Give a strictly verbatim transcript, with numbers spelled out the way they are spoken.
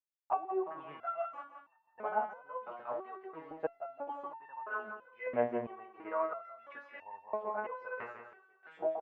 Audiokniha dvanáct nových audioknih a osm vydavatelů je mezi nimi i další české rozhlasové radioservisy.